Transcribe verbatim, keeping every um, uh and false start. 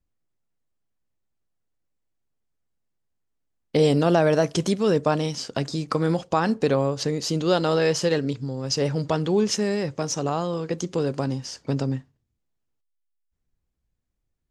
Eh, no, la verdad, ¿qué tipo de pan es? Aquí comemos pan, pero se- sin duda no debe ser el mismo. ¿Ese es un pan dulce? ¿Es pan salado? ¿Qué tipo de pan es? Cuéntame.